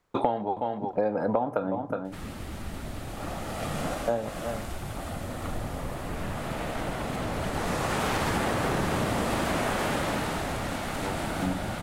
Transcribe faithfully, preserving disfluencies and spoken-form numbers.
Combo, combo. É, é bom também, bom também. É, é.